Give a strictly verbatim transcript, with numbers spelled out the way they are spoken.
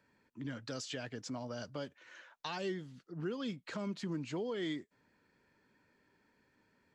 you know, dust jackets and all that. But I've really come to enjoy